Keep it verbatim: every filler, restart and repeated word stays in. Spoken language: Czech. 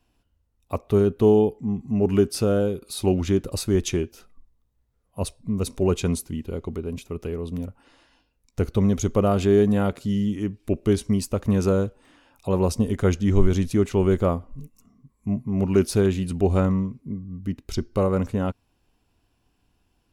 A to je to modlit se, sloužit a svědčit. A ve společenství, to je jakoby ten čtvrtý rozměr. Tak to mně připadá, že je nějaký popis místa kněze, ale vlastně i každého věřícího člověka. Modlit se, žít s Bohem, být připraven k nějak